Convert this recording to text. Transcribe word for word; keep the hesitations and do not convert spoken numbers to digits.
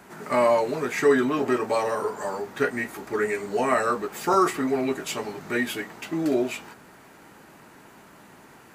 Uh, I want to show you a little bit about our, our technique for putting in wire, but first we want to look at some of the basic tools